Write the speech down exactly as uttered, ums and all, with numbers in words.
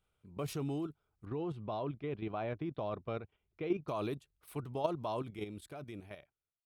بشمول روز باؤل کے روایتی طور پر کئی کالج فٹ بال باؤل گیمز کا دن ہے۔